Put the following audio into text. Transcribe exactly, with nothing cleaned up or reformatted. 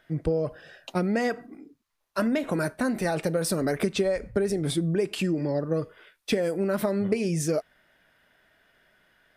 un po' a me, a me come a tante altre persone, perché c'è per esempio su Black Humor c'è una fanbase